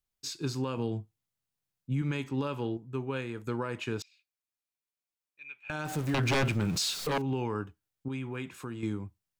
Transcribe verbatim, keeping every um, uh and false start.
is level. You make level the way of the righteous. In the path of your judgments, O Lord, we wait for you.